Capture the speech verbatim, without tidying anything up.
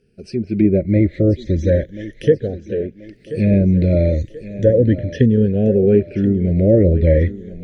It seems to be that May first is that kickoff date, and uh, that will be continuing all the way through Memorial Day.